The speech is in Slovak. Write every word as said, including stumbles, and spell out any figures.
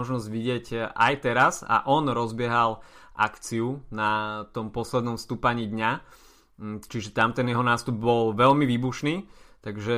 možnosť vidieť aj teraz a on rozbiehal akciu na tom poslednom stúpaní dňa, čiže tam ten jeho nástup bol veľmi výbušný, takže